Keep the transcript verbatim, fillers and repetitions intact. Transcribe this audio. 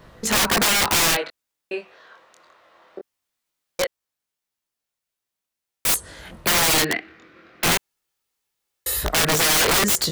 talk about identity and our desire is to